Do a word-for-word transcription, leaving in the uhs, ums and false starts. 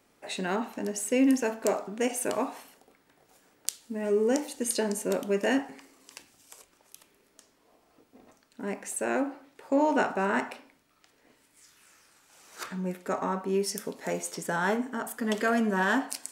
off, and as soon as I've got this off, I'm going to lift the stencil up with it, like so, pull that back, and we've got our beautiful paste design. That's going to go in there.